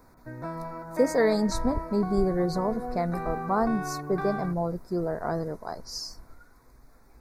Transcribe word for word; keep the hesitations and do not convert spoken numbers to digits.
This arrangement may be the result of chemical bonds within a molecule or otherwise.